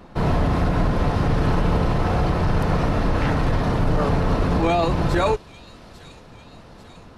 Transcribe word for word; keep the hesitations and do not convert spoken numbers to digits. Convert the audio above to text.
Well, Joe.